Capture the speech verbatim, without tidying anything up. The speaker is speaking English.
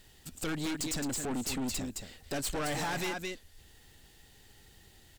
thirty-eight to ten to forty-two to ten. That's where I have it.